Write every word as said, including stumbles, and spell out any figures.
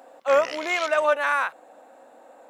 เออกูรีบเร็วๆนะ